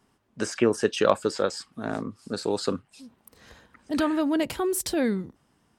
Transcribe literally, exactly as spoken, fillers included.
the skill set she offers us um, is awesome. And Donovan, when it comes to